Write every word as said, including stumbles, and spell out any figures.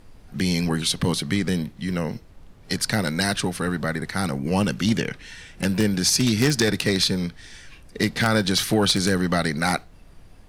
being where you're supposed to be, then, you know, it's kind of natural for everybody to kind of want to be there. And then to see his dedication, it kind of just forces everybody not